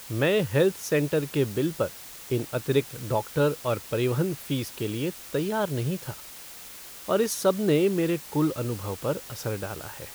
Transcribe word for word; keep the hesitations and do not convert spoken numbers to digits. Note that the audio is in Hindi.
मैं हेल्थ सेंटर के बिल पर इन अतिरिक्त डॉक्टर और परिवहन फ़ीस के लिए तैयार नहीं था और इस सब ने मेरे कुल अनुभव पर असर डाला है।